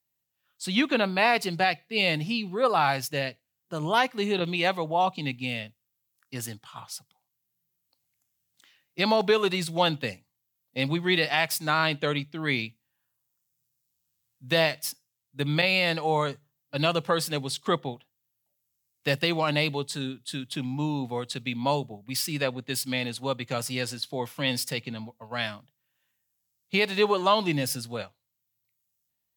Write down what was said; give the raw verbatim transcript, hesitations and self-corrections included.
So you can imagine back then, he realized that the likelihood of me ever walking again is impossible. Immobility is one thing. And we read in Acts nine thirty-three that the man or another person that was crippled, that they were unable to, to, to move or to be mobile. We see that with this man as well because he has his four friends taking him around. He had to deal with loneliness as well.